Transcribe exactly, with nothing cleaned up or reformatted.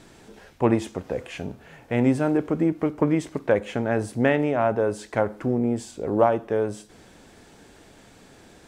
police protection. And he's under police protection as many others, cartoonists, writers.